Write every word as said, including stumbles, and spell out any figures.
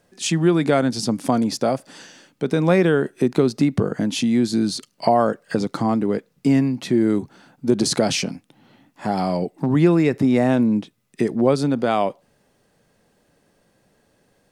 She really got into some funny stuff. But then later, it goes deeper, and she uses art as a conduit into the discussion. How really at the end, it wasn't about